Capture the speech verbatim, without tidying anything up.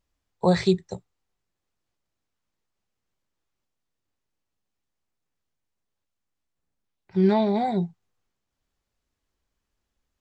o Egipto? No,